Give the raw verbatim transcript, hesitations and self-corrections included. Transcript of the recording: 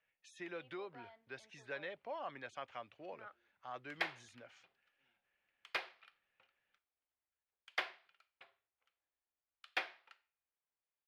C'est le double de ce qui se donnait, pas en mille neuf cent trente-trois, là, en deux mille dix-neuf.